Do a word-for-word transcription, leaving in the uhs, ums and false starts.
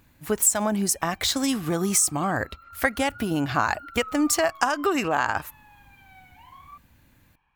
with someone who's actually really smart. Forget being hot. Get them to ugly laugh.